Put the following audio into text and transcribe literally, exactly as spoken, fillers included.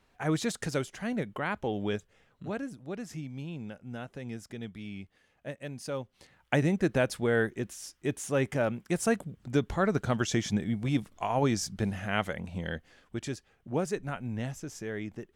I was just because I was trying to grapple with what is what does he mean? Nothing is going to be, and, and so I think that that's where it's it's like um, it's like the part of the conversation that we've always been having here, which is, was it not necessary that